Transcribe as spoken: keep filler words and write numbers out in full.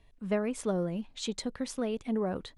Very slowly, she took her slate and wrote,